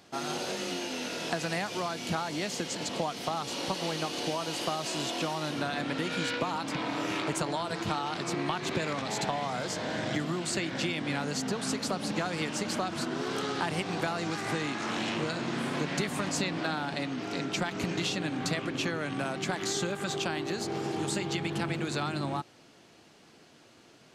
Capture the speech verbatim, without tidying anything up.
Uh, as an outride car, yes, it's, it's quite fast. Probably not quite as fast as John and, uh, and Mediki's, but it's a lighter car. It's much better on its tyres. You will see Jim, you know, there's still six laps to go here. It's six laps at Hidden Valley with the, the, the difference in, uh, in, in track condition and temperature and uh, track surface changes. You'll see Jimmy come into his own in the last